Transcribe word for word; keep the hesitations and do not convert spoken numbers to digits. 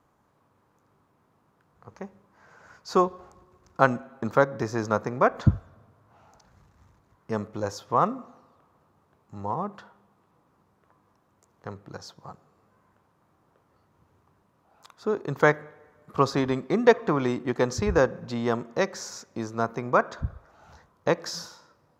Okay. So, and in fact this is nothing but m plus one mod m plus one. So, in fact proceeding inductively you can see that G M x is nothing but x